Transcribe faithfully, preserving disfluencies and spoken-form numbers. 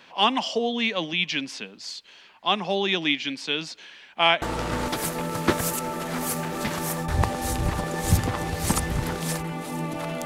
Unholy allegiances. Unholy allegiances. Uh,